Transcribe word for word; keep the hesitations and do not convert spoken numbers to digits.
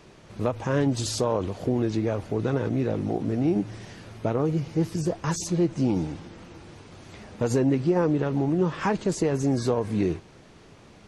و پنج سال خون جگر خوردن امیرالمؤمنین برای حفظ اصل دین و زندگی امیرالمؤمنین و هر کسی از این زاویه